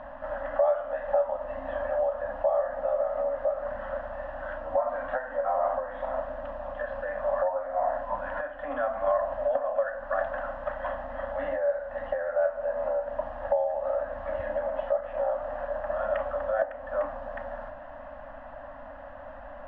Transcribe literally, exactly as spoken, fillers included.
Approximately time on D two and one then fire is not our notified. Why did it turn you in our operation? Just they are. Oh, they are. Well, the fifteen of them are on alert right now. We uh, take care of that then uh, fall. Uh, we need a new instruction out. Right, I'll come back and tell them.